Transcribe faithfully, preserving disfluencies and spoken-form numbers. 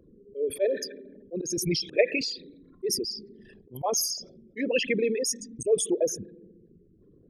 äh, fällt und es ist nicht dreckig, iss es. Was übrig geblieben ist, sollst du essen.